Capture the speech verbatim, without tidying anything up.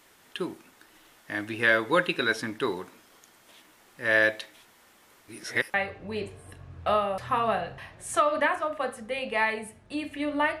two. And we have vertical asymptote at his head width uh towel. So that's all for today, guys. If you like